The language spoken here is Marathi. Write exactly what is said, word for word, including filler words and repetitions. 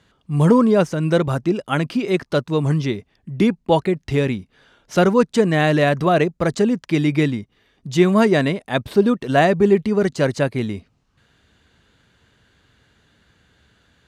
म्हणून या संदर्भातील आणखी एक तत्त्व म्हणजे डीप पॉकेट थेअरी, सर्वोच्च न्यायालयाद्वारे प्रचलित केली गेली, जेव्हा याने ॲब्सोल्यूट लायॲबिलिटीवर चर्चा केली.